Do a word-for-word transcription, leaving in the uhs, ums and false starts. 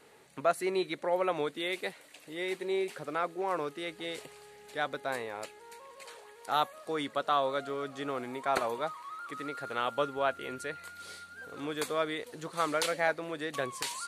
बस इन्हीं की प्रॉब्लम होती है कि ये इतनी खतरनाक गुआन होती है कि क्या बताएं यार। आपको ही पता होगा जो जिन्होंने निकाला होगा कितनी खतरनाक बदबू आती है इनसे। मुझे तो अभी जुकाम लग रखा है तो मुझे ढंग से